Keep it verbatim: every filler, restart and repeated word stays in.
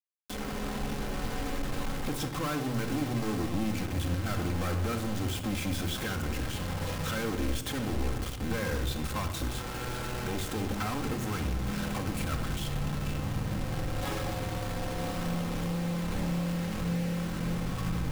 It's surprising that even though the region is inhabited by dozens of species of scavengers, coyotes, timber wolves, bears, and foxes, they stayed out of range of the cameras.